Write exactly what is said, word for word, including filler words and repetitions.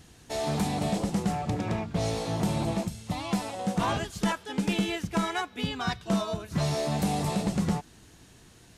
All that's left of me is gonna be my clothes.